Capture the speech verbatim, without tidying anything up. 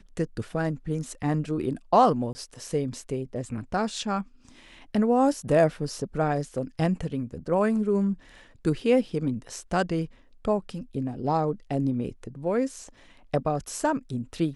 to find Prince Andrew in almost the same state as Natasha, and was therefore surprised on entering the drawing room to hear him in the study talking in a loud, animated voice about some intrigue